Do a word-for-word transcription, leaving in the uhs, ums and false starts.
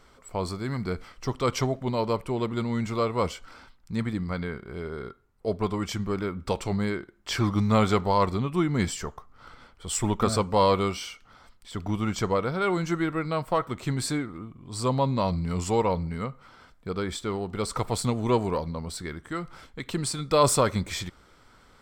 fazla demeyeyim de çok daha çabuk buna adapte olabilen oyuncular var. Ne bileyim hani e, Obradovic'in böyle Datome çılgınlarca bağırdığını duymayız çok. İşte Sulukas'a evet. bağırır, işte Guduric'e bağırır. Her oyuncu birbirinden farklı. Kimisi zamanla anlıyor, zor anlıyor. Ya da işte o biraz kafasına vura vura anlaması gerekiyor. E, kimisinin daha sakin kişilik.